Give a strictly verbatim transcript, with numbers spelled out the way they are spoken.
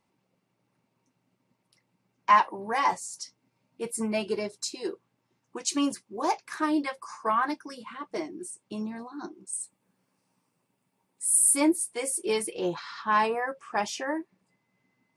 At rest, it's negative two, which means what kind of chronically happens in your lungs? Since this is a higher pressure,